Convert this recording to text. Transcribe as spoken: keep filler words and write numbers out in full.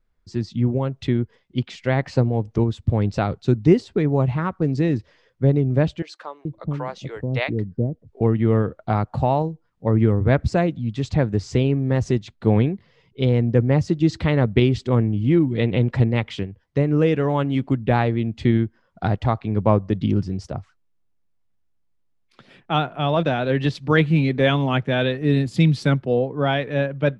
is you want to extract some of those points out. So this way, what happens is when investors come across your deck or your uh, call or your website, you just have the same message going, and the message is kind of based on you and, and connection. Then later on, you could dive into uh, talking about the deals and stuff. Uh, I love that. They're just breaking it down like that. It, it seems simple, right? Uh, but